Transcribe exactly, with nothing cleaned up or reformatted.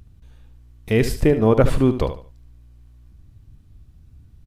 Este no da fruto.